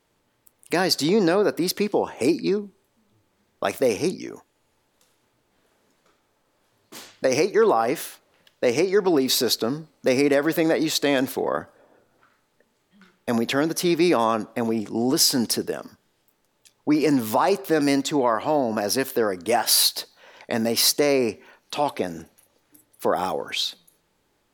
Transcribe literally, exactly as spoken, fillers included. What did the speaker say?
Guys, do you know that these people hate you? Like they hate you. They hate your life. They hate your belief system. They hate everything that you stand for. And we turn the T V on and we listen to them. We invite them into our home as if they're a guest, and they stay talking for hours.